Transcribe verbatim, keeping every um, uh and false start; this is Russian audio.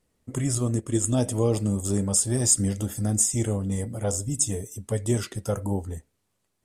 призваны признать важную взаимосвязь между финансированием развития и поддержкой торговли.